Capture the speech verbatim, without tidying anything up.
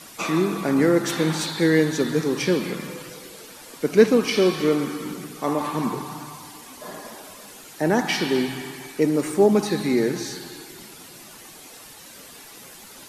you and your experience of little children. But little children are not humble. And actually, in the formative years,